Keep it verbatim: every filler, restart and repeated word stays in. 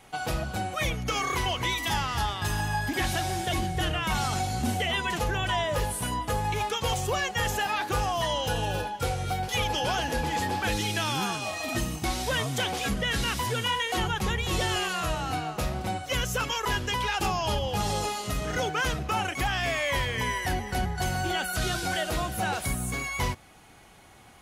Windor Molina. Y la segunda guitarra de Ever Flores. Y como suena ese bajo, Guido Alvis Medina. Buen Chuck Internacional en la batería. Y ese amor del teclado, Rubén Vargas. Y las siempre hermosas